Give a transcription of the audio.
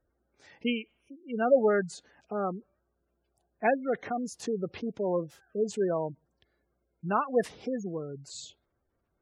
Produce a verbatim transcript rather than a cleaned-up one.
He, in other words, um, Ezra comes to the people of Israel not with his words,